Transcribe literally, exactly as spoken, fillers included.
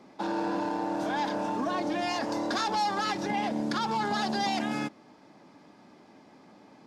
Right there! Come on, right there! Come on, right there!